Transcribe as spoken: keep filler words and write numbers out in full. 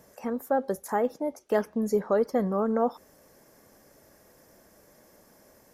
Kämpfer bezeichnet, gelten sie heute nur noch